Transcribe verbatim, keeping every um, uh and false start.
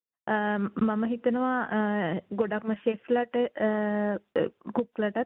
මම හිතනවා ගොඩක්ම ෂෙෆ්ලට කුක්ලටත්